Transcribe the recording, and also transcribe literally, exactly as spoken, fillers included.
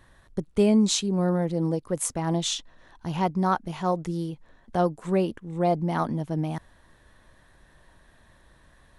But then she murmured in liquid Spanish, I had not beheld thee, thou great red mountain of a man.